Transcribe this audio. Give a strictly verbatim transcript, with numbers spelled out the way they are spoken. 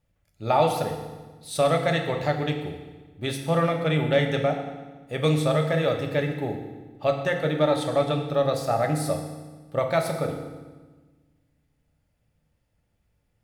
ଲାଓସରେ ସରକାରୀ କୋଠାଗୁଡ଼ିକୁ ବିସ୍ଫୋରଣ କରି ଉଡ଼ାଇଦେବା ଏବଂ ସରକାରୀ ଅଧିକାରୀଙ୍କୁ ହତ୍ୟା କରିବାର ଷଡ଼ଯନ୍ତ୍ରର ସାରାଂଶ ପ୍ରକାଶ କରି